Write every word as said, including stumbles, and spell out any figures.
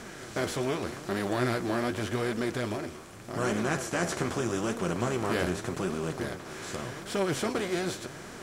Absolutely. I mean, why not? Why not just go ahead and make that money? Right, and that's that's completely liquid. A money market yeah. is completely liquid. Yeah. So, so if somebody is